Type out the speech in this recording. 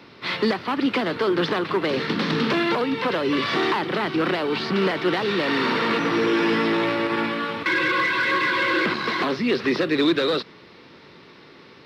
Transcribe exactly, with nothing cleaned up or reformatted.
La fàbrica de toldos d'Alcover. Hoy por hoy, a Ràdio Reus, naturalment. Els dies disset i divuit d'agost